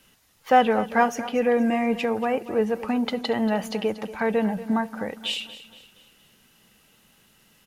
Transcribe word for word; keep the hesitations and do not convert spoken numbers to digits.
Federal prosecutor Mary Jo White was appointed to investigate the pardon of Mark Rich.